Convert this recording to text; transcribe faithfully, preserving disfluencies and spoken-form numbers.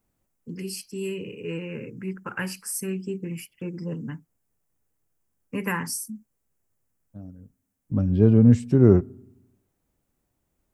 İlişkiyi e, büyük bir aşk, sevgiye dönüştürebilir mi? Ne dersin? Yani bence dönüştürür.